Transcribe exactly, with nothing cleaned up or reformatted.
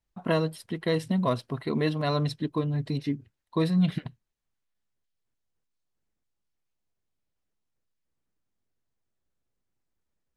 para ela te explicar esse negócio, porque eu mesmo ela me explicou e não entendi coisa nenhuma.